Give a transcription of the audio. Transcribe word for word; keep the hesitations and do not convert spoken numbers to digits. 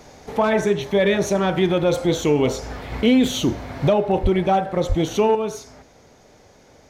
Faz a diferença na vida das pessoas. Isso dá oportunidade para as pessoas